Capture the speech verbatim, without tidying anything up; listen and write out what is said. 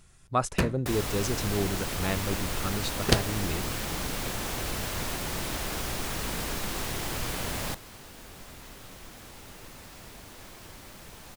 Must heaven be a desert in order that man may be punished for having lived?